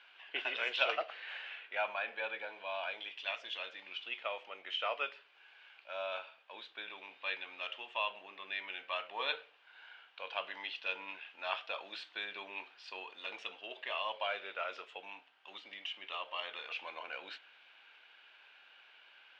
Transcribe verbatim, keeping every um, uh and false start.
richtig einsteigen. Ja, mein Werdegang war eigentlich klassisch als Industriekaufmann gestartet. Äh, Ausbildung bei einem Naturfarbenunternehmen in Bad Boll. Dort habe ich mich dann nach der Ausbildung so langsam hochgearbeitet, also vom Außendienstmitarbeiter erstmal noch eine Ausbildung.